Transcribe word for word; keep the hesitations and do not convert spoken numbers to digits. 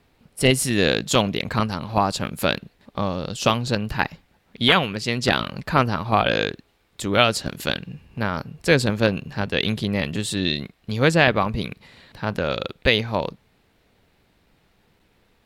这次的重点抗糖化成分，呃，双生态。一样，我们先讲抗糖化的主要的成分。那这个成分它的 Inkinane 就是你会在保养品它的背后